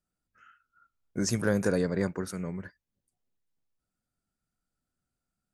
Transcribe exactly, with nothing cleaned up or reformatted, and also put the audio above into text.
Simplemente la llamarían por su nombre.